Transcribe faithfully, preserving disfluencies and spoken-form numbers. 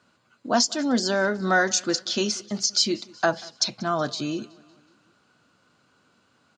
Western Reserve merged with Case Institute of Technology.